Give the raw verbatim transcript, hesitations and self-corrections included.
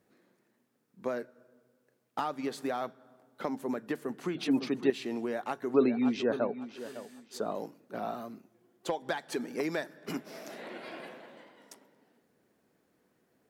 But obviously I come from a different preaching tradition where I could really use your help. So um, talk back to me. Amen.